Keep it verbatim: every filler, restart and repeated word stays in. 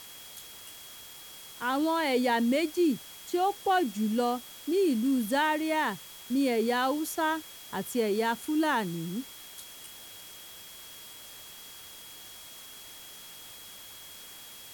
Àwọn ẹ̀yà méjì tí ó pọ̀ jù lọ ní ìlú Zaria ni ẹ̀yà Hausa àti ẹ̀yà Fulani.